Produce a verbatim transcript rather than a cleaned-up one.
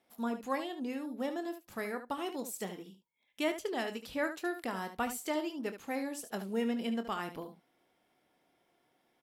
my brand new Women of Prayer Bible study. Get to know the character of God by studying the prayers of women in the Bible.